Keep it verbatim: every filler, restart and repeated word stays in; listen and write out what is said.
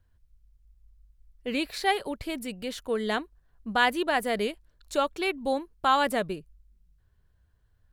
রিকশায় উঠে জিজ্ঞেস করলাম, বাজি বাজারে চকলেট বোম পাওয়া যাবে?